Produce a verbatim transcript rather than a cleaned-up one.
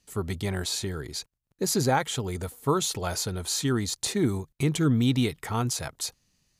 for Beginners series. This is actually the first lesson of Series two Intermediate Concepts.